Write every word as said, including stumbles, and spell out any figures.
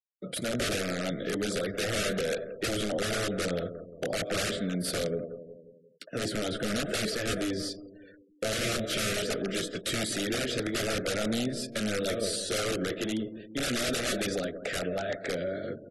snowboarding on, it was like they had, uh, it was an old uh, operation, and so, at least when I was growing up, they used to have these old chairs that were just the two-seaters. Have you guys ever been on these? And they're like so rickety. You know, now they have these like Cadillac, uh,